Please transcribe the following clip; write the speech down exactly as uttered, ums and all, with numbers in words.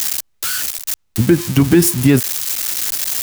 Du bist, du bist dir